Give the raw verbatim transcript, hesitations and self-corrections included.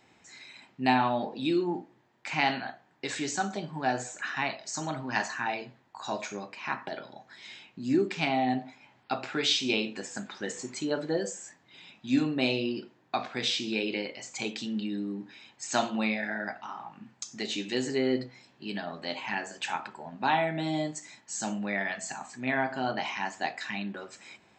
Now, you can, if you're something who has high, someone who has high cultural capital, you can appreciate the simplicity of this. You may appreciate it as taking you somewhere um, that you visited, you know, that has a tropical environment, somewhere in South America that has that kind of